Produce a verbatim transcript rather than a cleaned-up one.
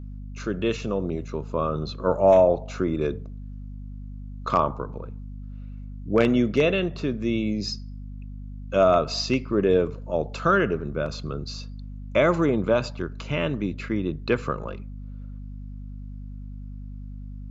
traditional mutual funds are all treated comparably. When you get into these uh, secretive alternative investments, every investor can be treated differently.